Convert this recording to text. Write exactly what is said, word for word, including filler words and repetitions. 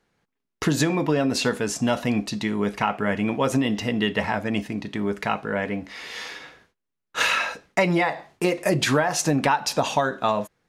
Presumably on the surface, nothing to do with copywriting. It wasn't intended to have anything to do with copywriting. And yet it addressed and got to the heart of